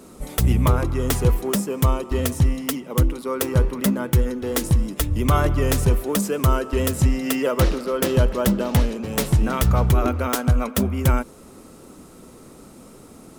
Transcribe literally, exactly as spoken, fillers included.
Emergency force emergency abatuzole yatulina tendency. Emergency force emergency abatuzole yatwadda mwenesi nakapagana ngakubira